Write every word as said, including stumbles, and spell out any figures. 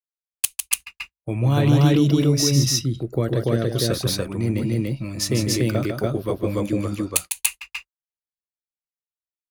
Omwaliriro gw'ensi gukwata kya kusatu munene mu nsengeka okuva ku njuba.